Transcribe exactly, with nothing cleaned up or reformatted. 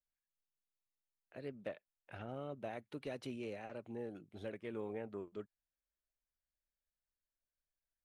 अरे बै... हाँ, बैग तो क्या चाहिए यार, अपने लड़के लोग हैं, दो दो